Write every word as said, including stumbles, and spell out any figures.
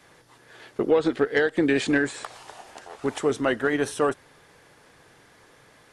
If it wasn't for air conditioners, which was my greatest source